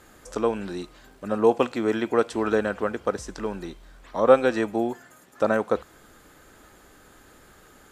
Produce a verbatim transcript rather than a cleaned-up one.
స్థితిలో ఉంది. మన లోపలికి వెళ్ళి కూడా చూడలేనటువంటి పరిస్థితిలో ఉంది. ఔరంగజేబు తన యొక్క